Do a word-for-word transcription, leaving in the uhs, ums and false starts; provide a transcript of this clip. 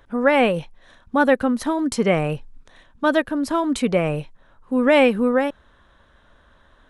Hooray! Mother comes home today. Mother comes home today. Hooray, hooray!